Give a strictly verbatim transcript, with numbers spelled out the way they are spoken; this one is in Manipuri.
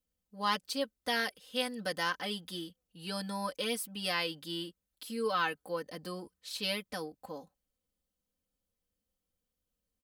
ꯋꯥꯆꯦꯞꯇ ꯍꯦꯟꯕꯗ ꯑꯩꯒꯤ ꯌꯣꯅꯣ ꯑꯦꯁ ꯕꯤ ꯑꯥꯏꯒꯤ ꯀ꯭ꯌꯨ.ꯑꯥꯔ. ꯀꯣꯗ ꯑꯗꯨ ꯁ꯭ꯌꯔ ꯇꯧꯈꯣ꯫